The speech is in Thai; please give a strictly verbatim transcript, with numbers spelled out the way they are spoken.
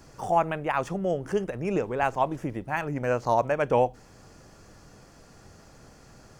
คอนมันยาวชั่วโมงครึ่งแต่นี่เหลือเวลาซ้อมอีกสี่สิบห้านาทีมันจะซ้อมได้มาโจ๊ก